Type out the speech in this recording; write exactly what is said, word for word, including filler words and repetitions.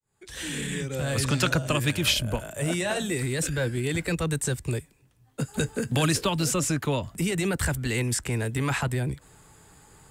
باسكو انت كترافيكي في الشبا. هي اللي هي سبابي، هي اللي كانت غادي تصيفطني. بون ليستوار دو سا سي كوا؟ هي ديما تخاف بالعين مسكينه، ديما حاضياني.